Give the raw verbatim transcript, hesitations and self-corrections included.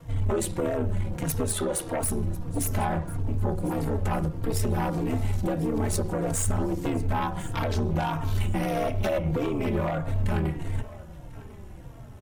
Eu espero que as pessoas possam estar um pouco mais voltadas para esse lado, né? De abrir mais seu coração e tentar ajudar. É, é bem melhor, Tânia.